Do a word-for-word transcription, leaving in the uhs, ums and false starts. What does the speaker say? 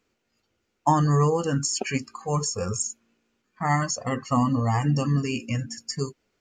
On road and street courses, cars are drawn randomly into two